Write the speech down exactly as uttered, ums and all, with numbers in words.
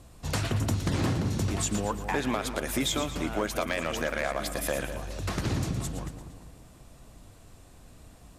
Es más preciso y cuesta menos de reabastecer.